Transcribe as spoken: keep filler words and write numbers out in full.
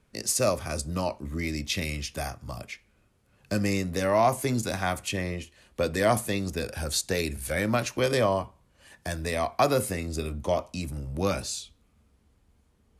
itself has not really changed that much. I mean, there are things that have changed, but there are things that have stayed very much where they are, and there are other things that have got even worse.